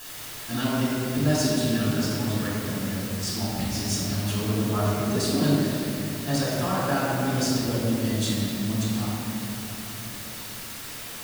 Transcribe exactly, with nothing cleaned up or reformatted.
And I mean, the message, you know, doesn't always break down into small pieces. Sometimes we're a little wild. But this one, as I thought about it, I listened to what you mentioned,